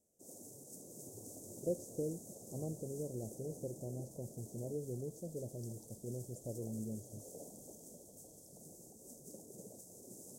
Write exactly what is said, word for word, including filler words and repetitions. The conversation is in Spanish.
Rockford ha mantenido relaciones cercanas con funcionarios de muchas de las administraciones estadounidenses.